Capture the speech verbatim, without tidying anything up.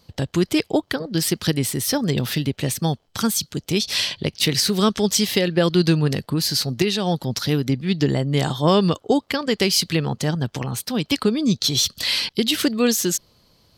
papauté, aucun de ses prédécesseurs n'ayant fait le déplacement en principauté. L'actuel souverain pontife et Alberto de Monaco se sont déjà rencontrés au début de l'année à Rome. Aucun détail supplémentaire n'a pour l'instant été communiqué. Et du football ce